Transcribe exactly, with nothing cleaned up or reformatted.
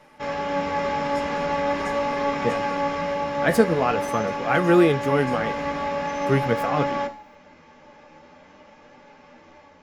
Yeah. I took a lot of fun. I really enjoyed my Greek mythology.